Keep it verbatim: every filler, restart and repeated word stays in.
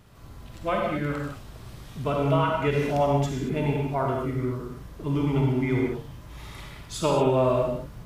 right here, but not get onto any part of your aluminum wheel. So uh,